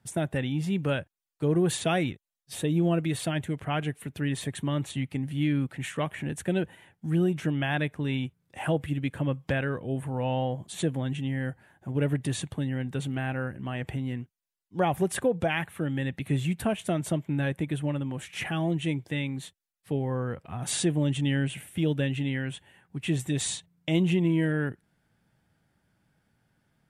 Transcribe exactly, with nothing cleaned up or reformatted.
It's not that easy, but go to a site. Say you want to be assigned to a project for three to six months so you can view construction. It's going to really dramatically help you to become a better overall civil engineer, whatever discipline you're in. It doesn't matter, in my opinion. Ralph, let's go back for a minute because you touched on something that I think is one of the most challenging things for uh, civil engineers, field engineers, which is this engineer